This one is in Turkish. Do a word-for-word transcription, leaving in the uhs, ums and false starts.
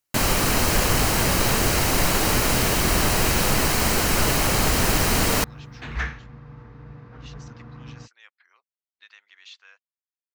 İşte statik projesini yapıyor. Dediğim gibi işte